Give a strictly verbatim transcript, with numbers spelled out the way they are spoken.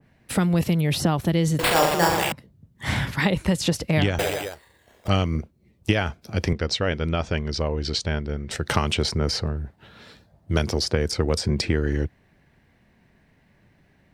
from within yourself that is itself nothing, right? That's just air. Yeah. yeah. Um, yeah, I think that's right. The nothing is always a stand-in for consciousness or mental states or what's interior.